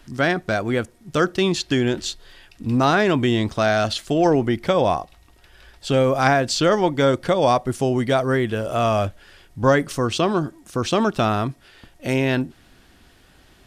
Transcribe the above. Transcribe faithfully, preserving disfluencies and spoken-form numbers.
vamp that. We have thirteen students, nine will be in class, four will be co-op. So I had several go co-op before we got ready to uh, break for summer for summertime, and